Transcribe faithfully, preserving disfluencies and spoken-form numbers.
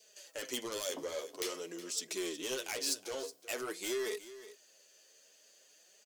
And people are like, bro, put on the new Rooster Kid. You know, I just don't ever hear it.